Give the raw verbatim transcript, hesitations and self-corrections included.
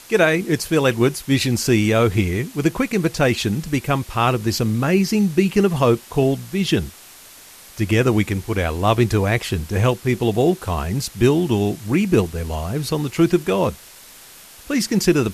G'day, it's Phil Edwards, Vision C E O here, with a quick invitation to become part of this amazing beacon of hope called Vision. Together we can put our love into action to help people of all kinds build or rebuild their lives on the truth of God. Please consider the